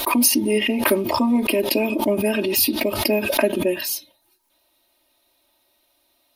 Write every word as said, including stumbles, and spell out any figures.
considéré comme provocateur envers les supporters adverses.